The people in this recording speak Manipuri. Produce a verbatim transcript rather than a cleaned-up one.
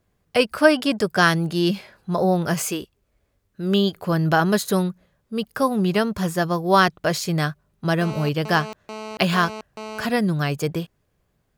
ꯑꯩꯈꯣꯏꯒꯤ ꯗꯨꯀꯥꯟꯒꯤ ꯃꯑꯣꯡ ꯑꯁꯤ ꯃꯤ ꯈꯣꯟꯕ ꯑꯃꯁꯨꯡ ꯃꯤꯀꯧ ꯃꯤꯔꯝ ꯐꯖꯕ ꯋꯥꯠꯄ ꯑꯁꯤꯅ ꯃꯔꯝ ꯑꯣꯏꯔꯒ ꯑꯩꯍꯥꯛ ꯈꯔ ꯅꯨꯡꯉꯥꯏꯖꯗꯦ ꯫